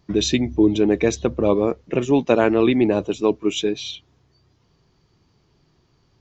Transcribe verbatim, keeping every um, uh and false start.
de cinc punts en aquesta prova resultaran eliminades del procés.